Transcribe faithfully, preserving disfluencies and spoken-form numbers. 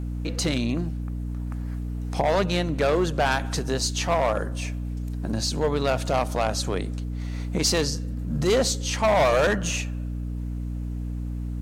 eighteen, Paul again goes back to this charge. And this is where we left off last week. He says, this charge